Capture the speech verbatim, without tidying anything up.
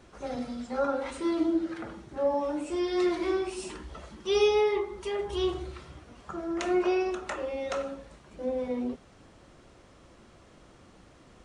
Dolphin roses beauty